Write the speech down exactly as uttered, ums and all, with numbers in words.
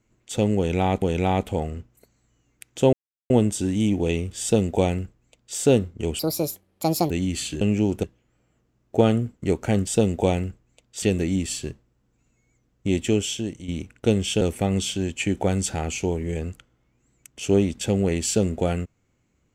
称为拉为拉同，中文直译为圣观。圣有说是真圣的意思，深入的观有看圣观现的意思，也就是以更深的方式去观察所缘，所以称为圣观。